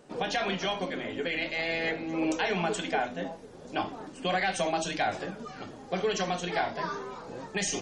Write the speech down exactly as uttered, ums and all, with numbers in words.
Facciamo il gioco che è meglio. Bene, ehm, hai un mazzo di carte? No. Sto ragazzo ha un mazzo di carte? No. Qualcuno c'ha un mazzo di carte? Nessuno.